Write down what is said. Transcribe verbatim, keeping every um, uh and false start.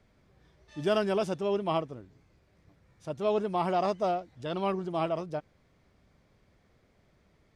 విజయనగరం జిల్లా సత్యబాబు గురించి మాట్లాడుతున్నాడు. సత్యబాబు గురించి మాట్లాడే అర్హత జగన్మోహన్ గురించి మాట్లాడే అర్హత